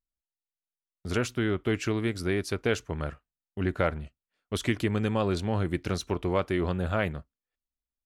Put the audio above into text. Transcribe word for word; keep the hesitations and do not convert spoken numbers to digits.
Зрештою, той чоловік, здається, теж помер у лікарні, оскільки ми не мали змоги відтранспортувати його негайно.